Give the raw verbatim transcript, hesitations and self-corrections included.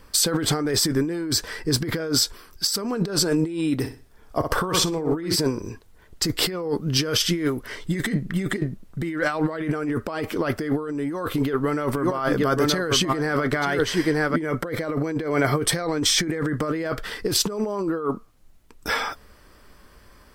So every time they see the news is because someone doesn't need a personal reason to kill just you. You could you could be out riding on your bike like they were in New York and get run over York by, by the terrorists. You can have a guy, you can have a, you know, break out a window in a hotel and shoot everybody up. It's no longer